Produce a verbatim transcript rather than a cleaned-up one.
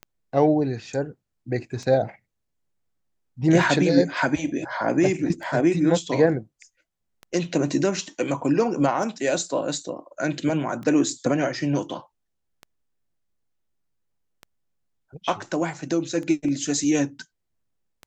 أول الشرق باكتساح. دي يا ماتش حبيبي لعب حبيبي حبيبي اتليست حبيبي ستين يا ماتش اسطى. جامد. انت ما تقدرش، ما كلهم، ما انت يا اسطى يا اسطى انت مان معدله ثمانية وعشرين نقطه، ماشي. اكتر واحد في الدوري مسجل الثلاثيات.